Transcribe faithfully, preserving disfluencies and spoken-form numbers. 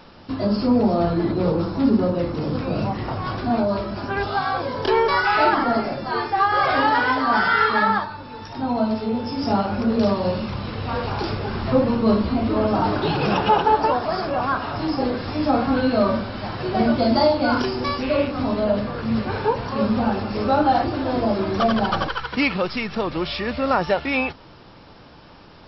呃，说我有四十多个杰克，那我三十多个，那我觉得至少可以有，不不不，太多了，就是至少可以有，嗯，简单一点，十个不同的形象，古装的、现代的、民间的。一口气凑足十尊蜡像，并